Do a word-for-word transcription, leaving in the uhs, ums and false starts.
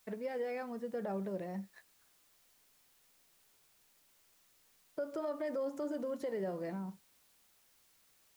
फिर भी आ जाएगा, मुझे तो डाउट हो रहा है। तो तुम अपने दोस्तों से दूर चले जाओगे ना।